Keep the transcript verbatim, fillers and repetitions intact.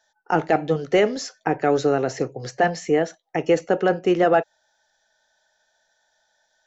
Al cap d'un temps, a causa de les circumstàncies, aquesta plantilla va